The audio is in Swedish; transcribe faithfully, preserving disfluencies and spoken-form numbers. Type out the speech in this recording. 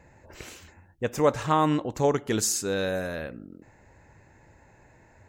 Jag tror att han och Torkels eh,